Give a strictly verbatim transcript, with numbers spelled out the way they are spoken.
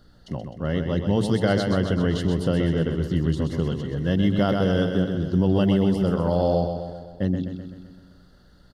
right? Like most of the guys from our generation will tell you that it was the original trilogy. And then you've got the, the, the millennials that are all, and